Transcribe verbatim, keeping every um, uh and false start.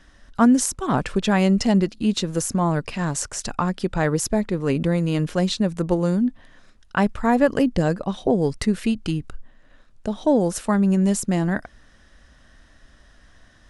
On the spot which I intended each of the smaller casks to occupy respectively during the inflation of the balloon, I privately dug a hole two feet deep, the holes forming in this manner